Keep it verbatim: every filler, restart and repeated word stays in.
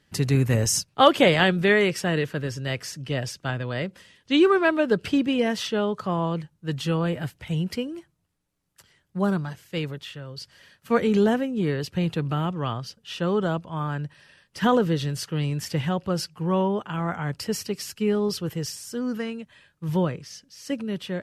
to do this. Okay, I'm very excited for this next guest, by the way. Do you remember the P B S show called The Joy of Painting? One of my favorite shows. For eleven years, painter Bob Ross showed up on television screens to help us grow our artistic skills with his soothing voice, signature